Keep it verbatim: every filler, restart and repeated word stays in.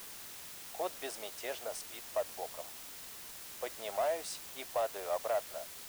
Кот безмятежно спит под боком. Поднимаюсь и падаю обратно,